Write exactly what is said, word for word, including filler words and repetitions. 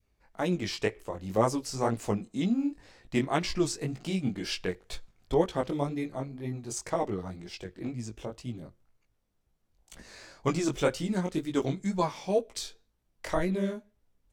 eingesteckt war. Die war sozusagen von innen dem Anschluss entgegengesteckt. Dort hatte man den, den, das Kabel reingesteckt, in diese Platine. Und diese Platine hatte wiederum überhaupt keine